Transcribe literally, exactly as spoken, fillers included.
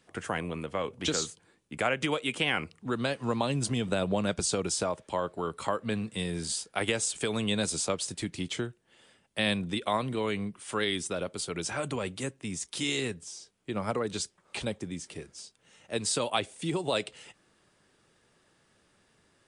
to try and win the vote because Just, you got to do what you can. Rem- reminds me of that one episode of South Park where Cartman is, I guess, filling in as a substitute teacher. And the ongoing phrase that episode is, how do I get these kids? You know, how do I just connect to these kids? And so I feel like